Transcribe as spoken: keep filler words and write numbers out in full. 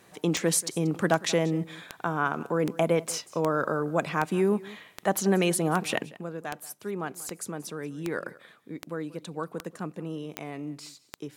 interest in production um, or in edit or, or what have you, that's an amazing option, whether that's three months, six months, or a year, where you get to work with the company, and if